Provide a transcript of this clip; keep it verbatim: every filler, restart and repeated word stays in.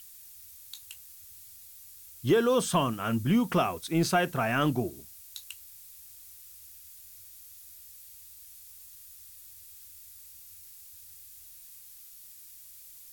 Yellow sun and blue clouds inside triangle.